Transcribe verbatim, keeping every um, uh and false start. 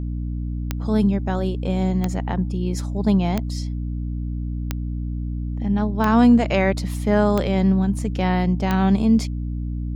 pulling your belly in as it empties, holding it. Then allowing the air to fill in once again down into